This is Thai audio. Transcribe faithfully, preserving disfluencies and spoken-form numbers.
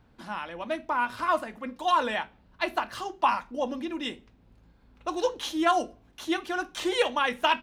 หาอะไรวะแม่งปลาข้าวใส่กูเป็นก้อนเลยอะไอสัตว์เข้าปากกูมึงคิดดูดิแล้วกูต้องเคี้ยวเคี้ยวเคี้ยวแล้วขี้ออกมาไอสัตว์